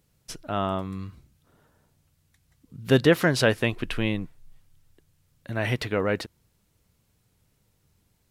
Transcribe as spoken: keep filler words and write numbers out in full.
um, the difference I think between, and I hate to go right to